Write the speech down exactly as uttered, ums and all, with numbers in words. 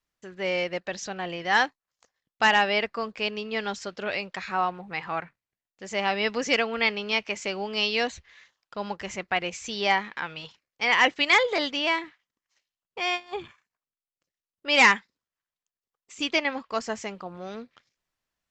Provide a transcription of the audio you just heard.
de, de personalidad para ver con qué niño nosotros encajábamos mejor. Entonces a mí me pusieron una niña que según ellos como que se parecía a mí. Eh, Al final del día, eh, mira, sí tenemos cosas en común.